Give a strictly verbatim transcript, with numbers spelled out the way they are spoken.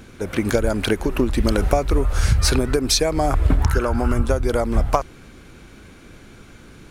Prin care am trecut ultimele patru, să ne dăm seama că la un moment dat eram la patru.